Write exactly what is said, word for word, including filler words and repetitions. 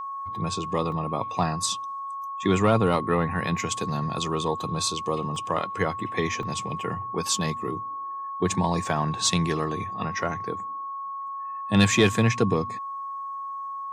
to Missus Brotherman about plants. She was rather outgrowing her interest in them as a result of Missus Brotherman's pre- preoccupation this winter with snake root, which Molly found singularly unattractive. And if she had finished a book,